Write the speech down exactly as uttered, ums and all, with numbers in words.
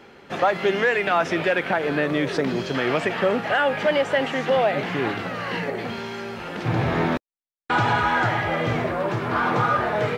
They've been really nice in dedicating their new single to me. What's it called? Oh, twentieth Century Boy. Thank you.